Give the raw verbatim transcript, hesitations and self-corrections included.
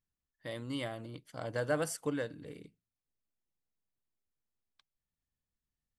فاهمني يعني، فده ده بس كل اللي.